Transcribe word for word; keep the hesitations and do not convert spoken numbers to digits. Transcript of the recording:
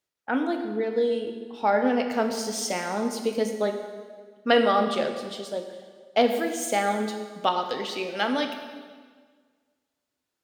I'm, like, really hard when it comes to sounds because, like, my mom jokes, and she's like, "Every sound bothers you," and I'm like